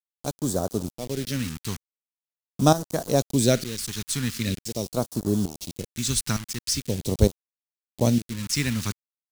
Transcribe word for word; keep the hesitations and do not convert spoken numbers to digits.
accusato di favoreggiamento. Manca è accusato di associazione finalizzata al traffico illecito di sostanze psicotrope. Quando i finanzieri hanno fatto